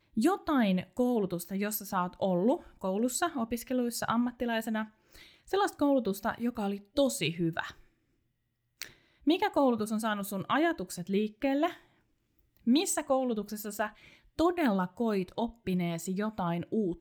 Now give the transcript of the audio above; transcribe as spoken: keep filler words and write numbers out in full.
jotain koulutusta, jossa sä oot ollut koulussa, opiskeluissa, ammattilaisena, sellaista koulutusta, joka oli tosi hyvä. Mikä koulutus on saanut sun ajatukset liikkeelle? Missä koulutuksessa sä todella koit oppineesi jotain uutta?